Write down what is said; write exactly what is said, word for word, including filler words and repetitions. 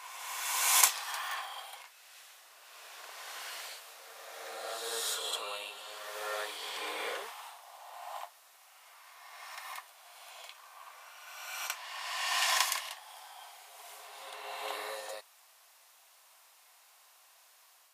Swing right here.